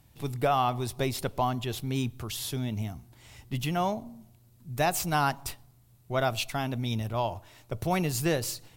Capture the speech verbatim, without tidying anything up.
with God was based upon just me pursuing him. Did you know? That's not what I was trying to mean at all. The point is this: